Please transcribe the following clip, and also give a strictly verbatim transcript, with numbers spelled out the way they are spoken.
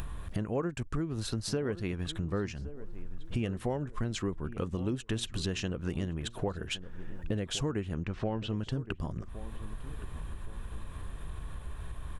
In order to prove the sincerity of his conversion, he informed Prince Rupert of the loose disposition of the enemy's quarters, and exhorted him to form some attempt upon them.